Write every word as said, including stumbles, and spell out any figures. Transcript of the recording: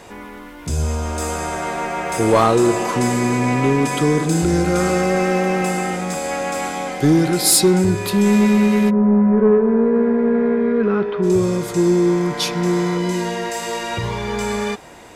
Qualcuno tornerà per sentire la tua voce.